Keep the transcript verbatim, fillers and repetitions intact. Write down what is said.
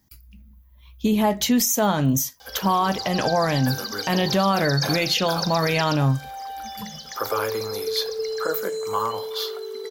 He had two sons, Todd and Orrin, and a daughter, Rachel Mariano. Providing these perfect models